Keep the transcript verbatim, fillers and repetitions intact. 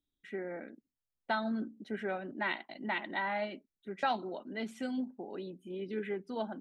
是当就是奶奶奶就照顾我们的辛苦，以及就是做很